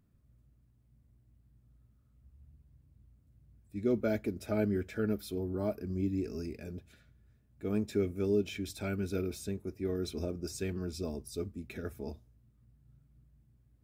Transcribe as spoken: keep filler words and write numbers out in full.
If you go back in time, your turnips will rot immediately, and going to a village whose time is out of sync with yours will have the same result, so be careful.